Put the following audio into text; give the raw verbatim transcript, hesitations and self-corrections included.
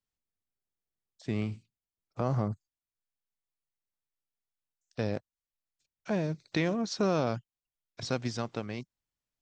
sim. Aham. É, é, tenho essa, essa visão também.